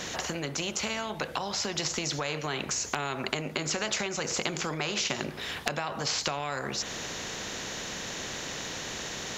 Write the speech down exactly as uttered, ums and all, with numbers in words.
in the detail, but also just these wavelengths. Um, and, and so that translates to information about the stars.